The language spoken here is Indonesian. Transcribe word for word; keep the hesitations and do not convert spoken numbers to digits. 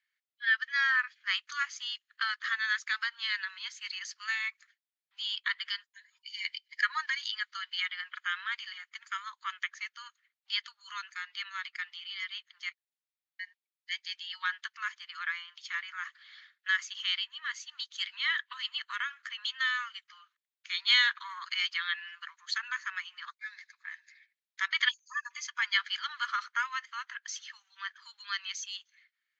Nah, benar. Nah, itulah si, eee, tahanan Azkaban-nya, namanya Sirius Black. Di adegan iya, di kamu kan tadi ingat tuh di adegan pertama dilihatin kalau konteksnya tuh dia tuh buron kan, dia melarikan diri dari penjara dan dan jadi wanted lah, jadi orang yang dicari lah. Nah, si Harry ini masih mikirnya, "Oh, ini orang kriminal," gitu. Kayaknya, "Oh, ya jangan berurusan lah sama ini orang," gitu kan. Tapi ternyata nanti sepanjang film bakal ketahuan kalau ter si hubungan hubungannya si